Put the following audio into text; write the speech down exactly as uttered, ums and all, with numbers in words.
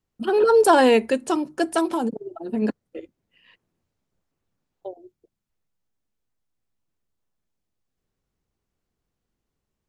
상남자의 끝장, 끝장판이라고 생각해. 어,